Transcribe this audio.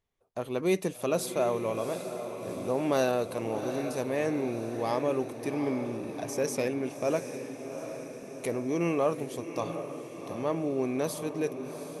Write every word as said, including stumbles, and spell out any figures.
أغلبية الفلاسفة أو العلماء اللي هم كانوا موجودين زمان وعملوا كتير من أساس علم الفلك كانوا بيقولوا إن الأرض مسطحة. تمام، والناس فضلت